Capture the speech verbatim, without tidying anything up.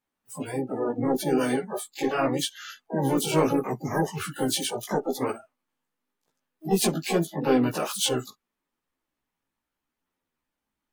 voorheen bijvoorbeeld multilayer of keramisch, om ervoor te zorgen dat ook de hogere frequenties ontkoppeld worden. Niet zo bekend probleem met de achtenzeventig.